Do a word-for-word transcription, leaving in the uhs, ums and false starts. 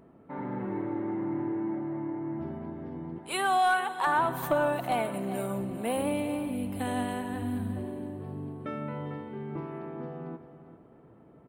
You're Alpha and Omega.